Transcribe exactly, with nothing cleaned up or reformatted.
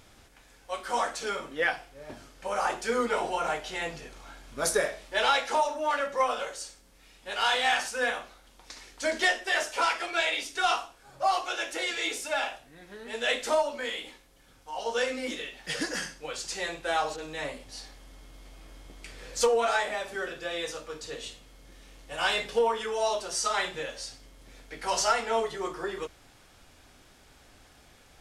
A cartoon. Yeah. yeah. But I do know what I can do. What's that? And I called Warner Brothers, and I asked them to get this cockamamie stuff off of the T V set. Mm-hmm. And they told me all they needed was ten thousand names. So what I have here today is a petition. And I implore you all to sign this, because I know you agree with